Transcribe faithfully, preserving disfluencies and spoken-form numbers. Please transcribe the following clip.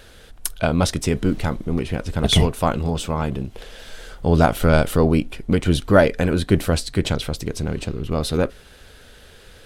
uh, musketeer boot camp in which we had to kind of okay. sword fight and horse ride and all that for uh, for a week, which was great, and it was good for us, good chance for us to get to know each other as well. So that